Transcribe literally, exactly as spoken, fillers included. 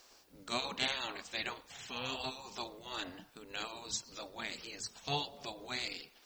go down if they don't follow the one who knows the way. He is called the way